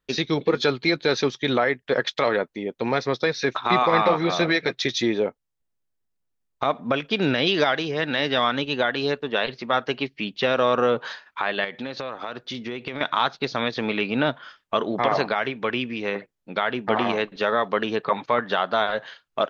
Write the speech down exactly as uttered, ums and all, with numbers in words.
इसी के ऊपर चलती है तो जैसे उसकी लाइट एक्स्ट्रा हो जाती है, तो मैं समझता हूँ सेफ्टी हाँ पॉइंट हाँ ऑफ व्यू से भी हाँ एक अच्छी चीज है। हाँ, बल्कि नई गाड़ी है, नए जमाने की गाड़ी है, तो जाहिर सी बात है कि फीचर और हाईलाइटनेस और हर चीज जो है कि हमें आज के समय से मिलेगी ना। और ऊपर से हाँ गाड़ी बड़ी भी है, गाड़ी बड़ी हाँ है, जगह बड़ी है, कंफर्ट ज्यादा है। और